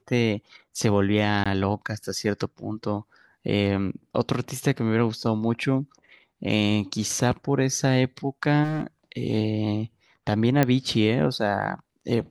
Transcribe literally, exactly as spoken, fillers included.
gente se volvía loca hasta cierto punto. Em, otro artista que me hubiera gustado mucho, eh, quizá por esa época, eh, también Avicii, ¿eh? O sea, eh,